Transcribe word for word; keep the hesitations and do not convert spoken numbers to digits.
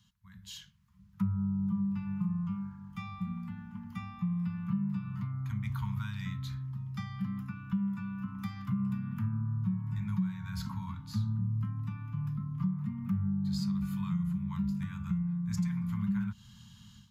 which can be conveyed in the way those chords just sort of flow from one to the other. It's different from a kind of